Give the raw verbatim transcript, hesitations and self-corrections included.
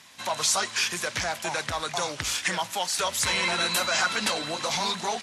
I recite is that path to that dollar dough. Am I fucked up saying that it never happened? No, will the hunger grow?